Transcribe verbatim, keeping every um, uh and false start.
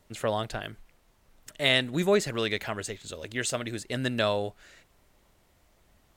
for a long time. And we've always had really good conversations. So, like, you're somebody who's in the know.